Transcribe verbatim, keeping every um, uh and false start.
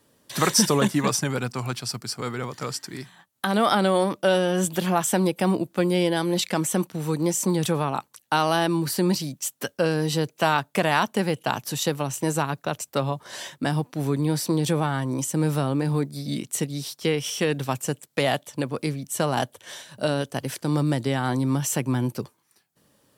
Čtvrtstoletí vlastně vede tohle časopisové vydavatelství. Ano, ano, zdrhla jsem někam úplně jinam, než kam jsem původně směřovala. Ale musím říct, že ta kreativita, což je vlastně základ toho mého původního směřování, se mi velmi hodí celých těch dvacet pět nebo i více let tady v tom mediálním segmentu.